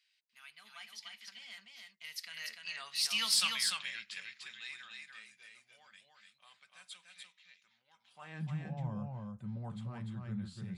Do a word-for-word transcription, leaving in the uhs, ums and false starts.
Now I know now life I know is going to come, come in, and it's going to, you know, steal some of your day, typically later in the morning. Uh, but that's okay. The more planned you are, the more time you're going to save.